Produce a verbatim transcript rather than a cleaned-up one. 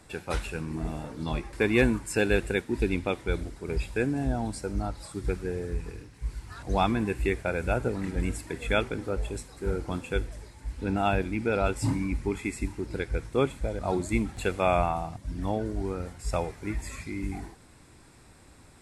ce facem noi. Experiențele trecute din parcurile bucureștene au însemnat sute de oameni de fiecare dată, unii veniți special pentru acest concert în aer liber, alții pur și simplu trecători care, auzind ceva nou, s-au oprit și